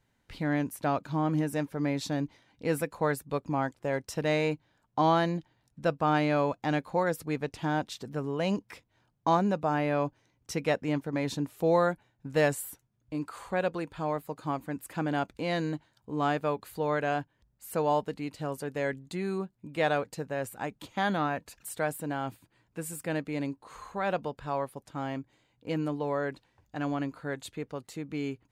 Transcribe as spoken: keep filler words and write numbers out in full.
appearance dot com. His information is, of course, bookmarked there today on the bio. And, of course, we've attached the link on the bio to get the information for this incredibly powerful conference coming up in Live Oak, Florida. So all the details are there. Do get out to this. I cannot stress enough. This is going to be an incredible, powerful time in the Lord. And I want to encourage people to be